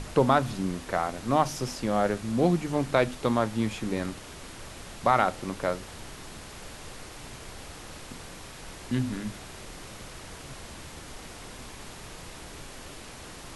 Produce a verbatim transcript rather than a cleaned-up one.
tomar vinho, cara. Nossa senhora, morro de vontade de tomar vinho chileno. Barato, no caso. Uhum.